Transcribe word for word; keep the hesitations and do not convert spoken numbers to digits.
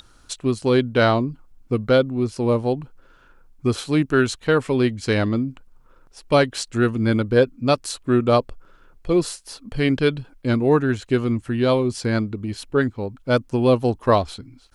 was laid down, the bed was leveled, the sleepers carefully examined, spikes driven in a bit, nuts screwed up, posts painted, and orders given for yellow sand to be sprinkled at the level crossings.